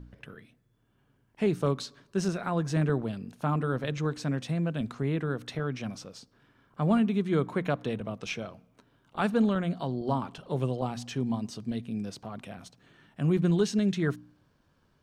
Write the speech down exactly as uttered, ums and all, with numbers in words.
Victory. Hey folks, this is Alexander Wynn, founder of Edgeworks Entertainment and creator of Terra Genesis. I wanted to give you a quick update about the show. I've been learning a lot over the last two months of making this podcast, and we've been listening to your